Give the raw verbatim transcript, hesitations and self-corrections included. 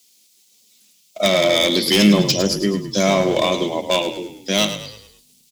آه لفيينا ومش عارف ايه وبتاع، وقعدوا مع بعض وبتاع.